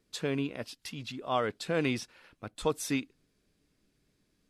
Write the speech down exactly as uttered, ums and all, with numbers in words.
attorney at T G R Attorneys, Matotsi